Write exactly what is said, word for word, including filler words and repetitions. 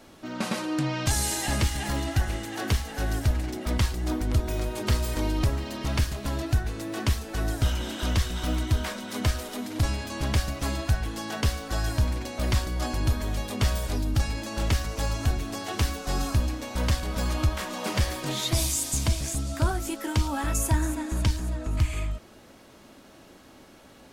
Жесть, кофе, круассан.